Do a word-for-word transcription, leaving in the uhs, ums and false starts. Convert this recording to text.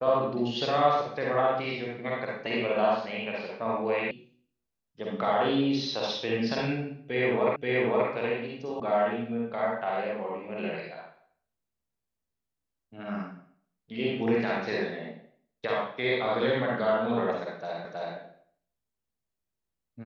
और दूसरा सबसे बड़ा चीज़ जो कि मैं कतई बर्दाश्त नहीं कर सकता हूँ वो है जब गाड़ी सस्पेंशन पे वर्क पे वर्क करेगी तो गाड़ी में का टायर बॉडी में लगेगा। हाँ, ये पूरे चांसेस हैं कि आपके अगले मडगार्ड में लड़ सकता है।